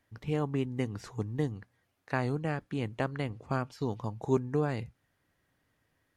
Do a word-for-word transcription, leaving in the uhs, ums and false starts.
เที่ยวบิน หนึ่งศูนย์หนึ่ง กรุณาเปลี่ยนตำแหน่งความสูงของคุณด้วย